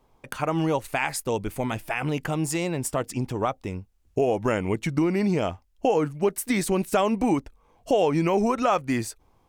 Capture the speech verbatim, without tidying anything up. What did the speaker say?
I cut them real fast, though, before my family comes in and starts interrupting. Oh, Bren, what you doing in here? Oh, what's this? One sound booth? Oh, you know who would love this?